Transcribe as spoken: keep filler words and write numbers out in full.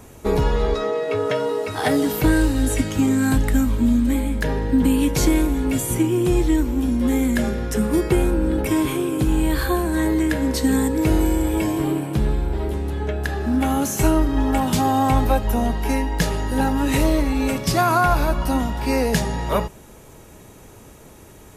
अल्फाज क्या कहूँ मैं, बेचैन सी रहूँ मैं, तू बिन कहे ये हाल जान ले। मौसम मोहब्बतों के लम्हे ये चाहतों के अब